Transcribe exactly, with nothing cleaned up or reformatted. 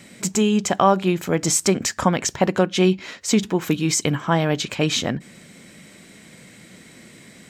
D to argue for a distinct comics pedagogy suitable for use in higher education.